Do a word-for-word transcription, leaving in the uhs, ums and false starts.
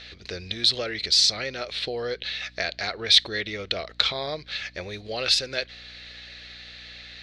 the newsletter. You can sign up for it at at risk radio dot com, and we want to send that